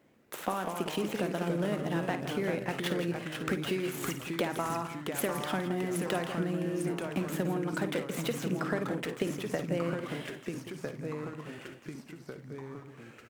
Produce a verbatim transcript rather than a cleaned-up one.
five, six years ago that I learned that our bacteria actually produce GABA, serotonin, dopamine, and so on. Like I just, it's just incredible to think that they're